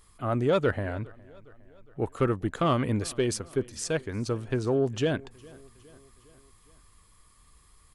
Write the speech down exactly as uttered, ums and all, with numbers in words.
On the other hand, what could have become, in the space of fifty seconds, of his old gent?